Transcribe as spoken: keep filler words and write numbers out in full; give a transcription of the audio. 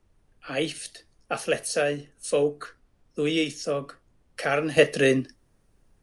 Aifft, athletau, ffowc, ddwyieithog, carn hedryn.